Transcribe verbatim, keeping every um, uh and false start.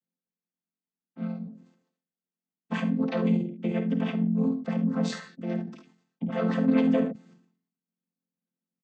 بحبه قوي بجد، بحبه بحبه فشخ بجد. لو حد محتاج